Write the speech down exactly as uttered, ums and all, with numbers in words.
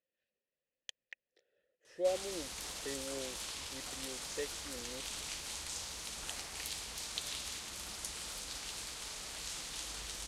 Suamu ewo bibliotekmu